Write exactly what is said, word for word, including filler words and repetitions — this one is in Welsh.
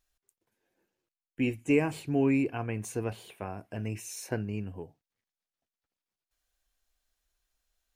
Bydd deall mwy am ein sefyllfa yn eu synnu nhw.